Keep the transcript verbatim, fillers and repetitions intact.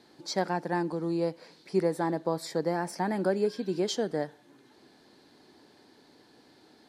چقدر رنگ روی پیرزن باز شده، اصلا انگار یکی دیگه شده.